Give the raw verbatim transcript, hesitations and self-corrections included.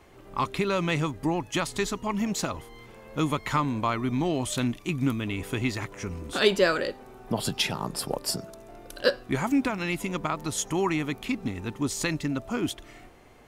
Our killer may have brought justice upon himself, overcome by remorse and ignominy for his actions. I doubt it. Not a chance, Watson. Uh, you haven't done anything about the story of a kidney that was sent in the post.